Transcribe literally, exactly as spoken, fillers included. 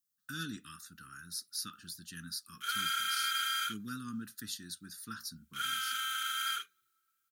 Early arthrodires, such as the genus Arctophis, were well-armoured fishes with flattened bodies.